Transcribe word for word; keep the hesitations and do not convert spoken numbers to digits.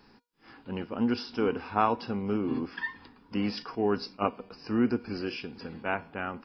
and you've understood how to move these chords up through the positions and back down